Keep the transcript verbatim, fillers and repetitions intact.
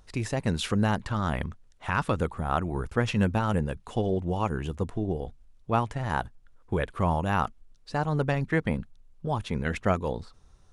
sixty seconds from that time, half of the crowd were threshing about in the cold waters of the pool, while Tad, who had crawled out, sat on the bank dripping, watching their struggles.